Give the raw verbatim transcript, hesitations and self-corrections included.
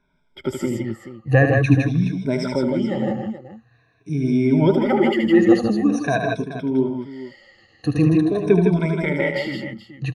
Tipo assim, Drive to Be na escolinha, né? E o outro realmente de vez das duas, cara. Tu, tu, tu tem muito conteúdo na internet de